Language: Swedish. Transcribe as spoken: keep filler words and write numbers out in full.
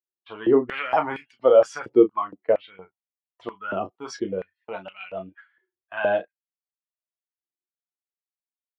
kanske gjorde det, men inte på det sättet man kanske trodde att det skulle förändra världen. Eh,